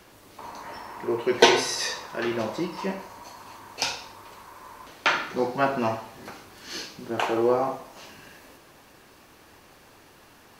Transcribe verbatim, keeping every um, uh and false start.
l'autre cuisse à l'identique. Donc maintenant, il va falloir